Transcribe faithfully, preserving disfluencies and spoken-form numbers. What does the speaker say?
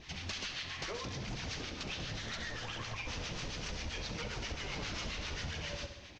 Go. This better be good.